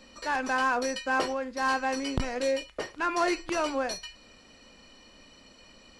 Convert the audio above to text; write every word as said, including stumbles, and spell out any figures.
Kanda wita bonja da mi mere na mo ikio mwe